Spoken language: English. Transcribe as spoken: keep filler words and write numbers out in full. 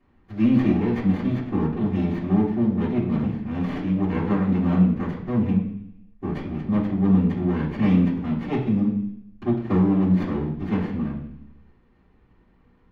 These relationships total his lawful wedded life as she would ever demand impress upon him, for she was not a woman to wear chains without taking them, took full and sole possession of them.